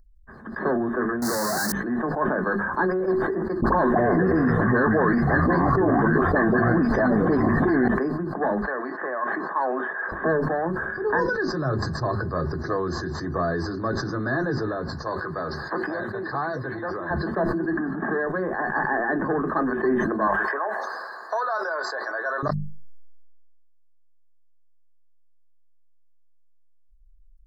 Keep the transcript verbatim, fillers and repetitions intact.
throws the Rindora actually, so whatever. I mean, it's, it's called all the things here where you can make school understand that we can't take it seriously. We go out there, we say our few pounds, four pounds. But a woman is allowed to talk about the clothes that she buys as much as a man is allowed to talk about uh, the car that he drives. You have to stop in the middle of the fairway and, and hold a conversation about it, you know? Hold on there a second, I got a lot.